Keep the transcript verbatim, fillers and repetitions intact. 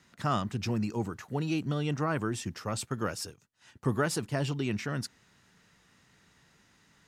com to join the over twenty-eight million drivers who trust Progressive. Progressive Casualty Insurance